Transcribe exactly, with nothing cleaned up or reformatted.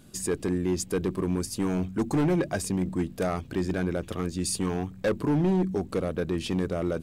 cette liste de promotion, le colonel Assimi Goïta, président de la transition, est promu au grade de général